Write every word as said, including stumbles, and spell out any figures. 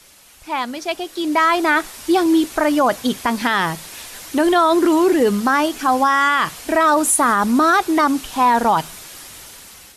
แถมไม่ใช่แค่กินได้นะยังมีประโยชน์อีกต่างหากน้องๆรู้หรือไม่คะว่าเราสามารถนำแครอท